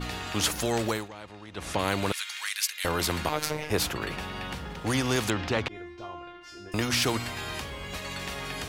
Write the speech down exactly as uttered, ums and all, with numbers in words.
whose four-way rivalry defined one of the greatest eras in boxing history, relive their decade of dominance in the new show.